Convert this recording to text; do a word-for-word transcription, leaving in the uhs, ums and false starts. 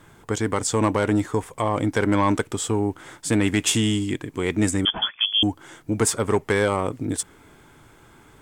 Peři Barcelona, Bayern Mnichov a Inter Milan, tak to jsou vlastně největší, nebo jedny z největších vůbec v Evropě a něco.